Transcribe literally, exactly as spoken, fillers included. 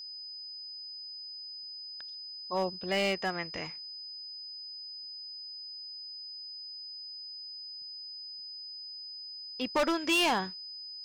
Completamente. Y por un día.